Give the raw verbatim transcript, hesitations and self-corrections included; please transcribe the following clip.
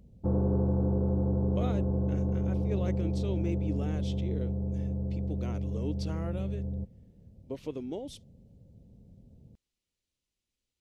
But I, I feel like until maybe last year, people got a little tired of it. But for the most